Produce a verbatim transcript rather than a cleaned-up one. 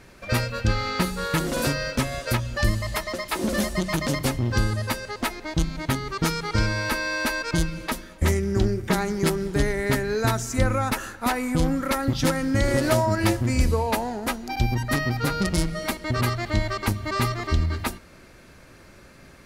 En un cañón de la sierra hay un rancho en el olvido.